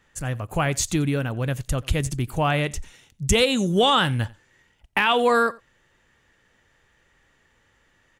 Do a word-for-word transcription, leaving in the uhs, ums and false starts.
And I have a quiet studio, and I wouldn't have to tell kids to be quiet. Day one, our